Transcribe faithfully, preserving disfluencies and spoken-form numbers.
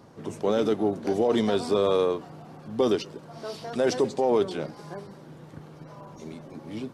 Поне да го говориме за бъдеще. Нещо повече. Виждате